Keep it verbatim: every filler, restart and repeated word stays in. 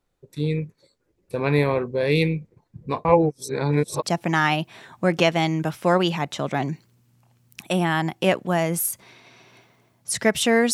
ثمانية وأربعين أو Jeff and I were given before we had children. And it was scriptures